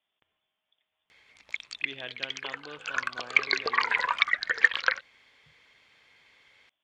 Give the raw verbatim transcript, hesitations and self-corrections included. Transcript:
We had done numbers on Miami alone.